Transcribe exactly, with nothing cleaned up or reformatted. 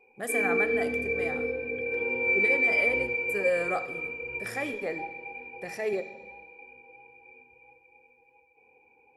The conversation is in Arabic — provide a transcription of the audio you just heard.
مثلا عملنا اجتماع، فلانة قالت آه، رأي. تخيل، تخيل